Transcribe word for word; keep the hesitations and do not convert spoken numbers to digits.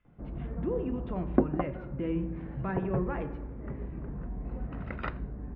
Do U-turn for left, then by your right,